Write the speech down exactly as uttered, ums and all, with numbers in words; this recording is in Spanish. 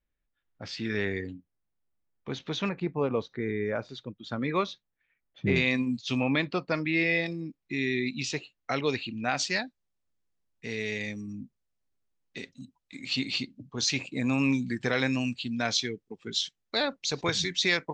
así de, pues, pues un equipo de los que haces con tus amigos. Sí. En su momento también eh, hice algo de gimnasia, eh, eh, gi- gi- pues sí, en un, literal en un gimnasio profesional, se puede decir, sí,